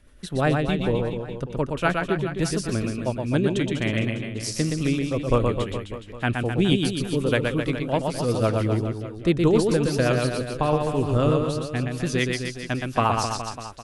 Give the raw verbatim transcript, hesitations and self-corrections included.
While people, the protracted discipline of military training is simply a purgatory, and for weeks before the recruiting officers are due, they dose themselves with powerful herbs and physics and fasts.